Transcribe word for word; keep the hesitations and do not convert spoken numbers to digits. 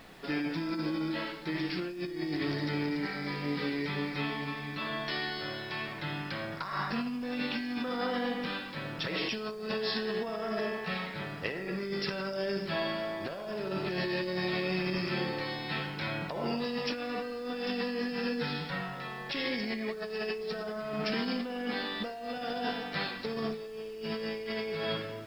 You do betray me. I can make you mine, taste your lips of wine, anytime, night or day. Only trouble is, gee whiz, I'm dreaming my life away.